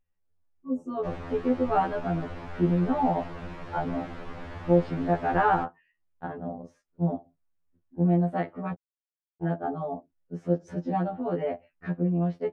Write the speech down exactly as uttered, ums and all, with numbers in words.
そうそう、結局はあなたの国の、あの、方針だから、あの、もう、ごめんなさい、くまあなたの、そそちらの方で確認をして